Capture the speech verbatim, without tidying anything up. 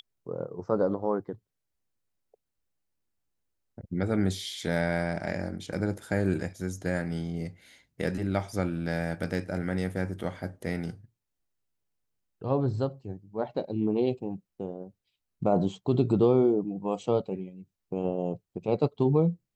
و- وفجأة انهار كده. مثلا مش آه، مش قادر أتخيل الإحساس ده يعني. هي دي اللحظة اللي بدأت ألمانيا فيها تتوحد تاني. اه بالظبط، يعني الوحدة الألمانية كانت آه، بعد سقوط الجدار مباشرة، يعني في في ثلاثة أكتوبر